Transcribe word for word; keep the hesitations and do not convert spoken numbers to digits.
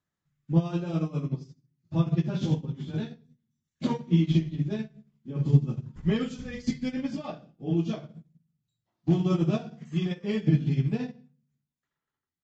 mahalle aralarımız parketaş olmak üzere çok iyi şekilde yapıldı. Mevcut eksiklerimiz var, olacak. Bunları da yine el birliğiyle